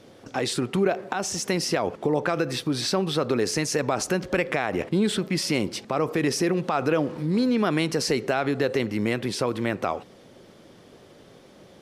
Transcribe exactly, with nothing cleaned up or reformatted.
A estrutura assistencial colocada à disposição dos adolescentes é bastante precária e insuficiente para oferecer um padrão minimamente aceitável de atendimento em saúde mental.